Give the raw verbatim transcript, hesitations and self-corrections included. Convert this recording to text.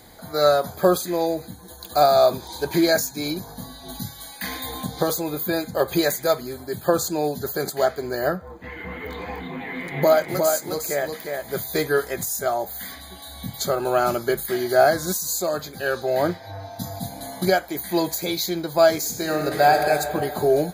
the personal, um, the P S D, personal defense, or P S W, the personal defense weapon there. But let's, but look, let's at, look at the figure itself. Turn them around a bit for you guys. This is Sergeant Airborne. We got the flotation device there in the back. That's pretty cool.